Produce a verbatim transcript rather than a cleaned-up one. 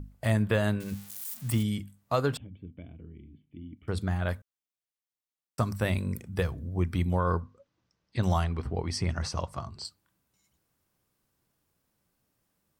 And then the other types of batteries, the prismatic, something that would be more in line with what we see in our cell phones.